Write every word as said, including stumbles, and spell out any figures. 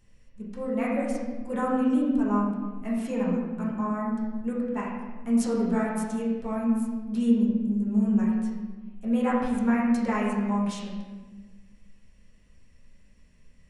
The poor negress could only limp along, and Philemon, unarmed, looked back and saw the bright steel points gleaming in the moonlight, and made up his mind to die as a monk should.